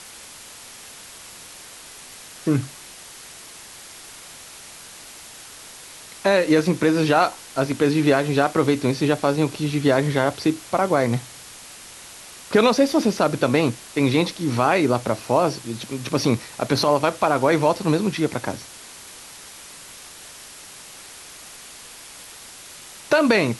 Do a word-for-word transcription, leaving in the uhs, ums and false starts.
Sim. É, e as empresas já, as empresas de viagem já aproveitam isso e já fazem o kit de viagem já pra você ir pro Paraguai, né? Porque eu não sei se você sabe também, tem gente que vai lá pra Foz, e, tipo, tipo assim, a pessoa ela vai pro Paraguai e volta no mesmo dia pra casa. Também,